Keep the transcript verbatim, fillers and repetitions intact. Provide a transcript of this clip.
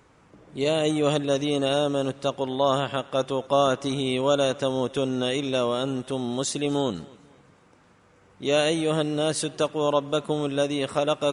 يا أيها الذين آمنوا اتقوا الله حق تقاته ولا تموتن إلا وأنتم مسلمون. يا أيها الناس اتقوا ربكم الذي خلقكم